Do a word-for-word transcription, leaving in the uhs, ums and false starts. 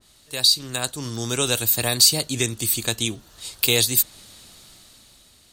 Té assignat un número de referència identificatiu, que és diferent.